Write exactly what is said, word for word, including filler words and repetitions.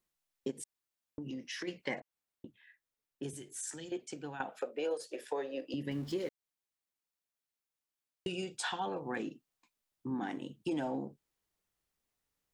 it's who you treat that. Is it slated to go out for bills before you even get it? Do you tolerate money? You know,